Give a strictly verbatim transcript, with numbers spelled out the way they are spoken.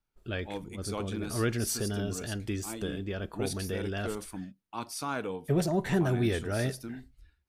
like of exogenous original sinners risk, and these the, the other core when they left from outside of it was all kind of weird, right? System,